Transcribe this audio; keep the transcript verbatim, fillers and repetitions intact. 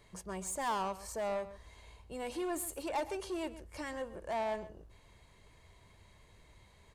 myself. So, you know, he was, he, I think he had kind of uh,